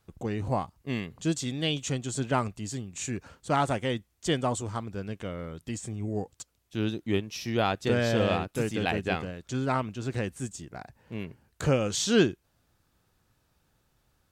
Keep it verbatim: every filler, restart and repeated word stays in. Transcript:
规划，嗯，就是其实那一圈就是让迪士尼去，所以他才可以建造出他们的那个 Disney World， 就是园区啊、建设啊，自己来这样，对对对对，就是让他们就是可以自己来，嗯。可是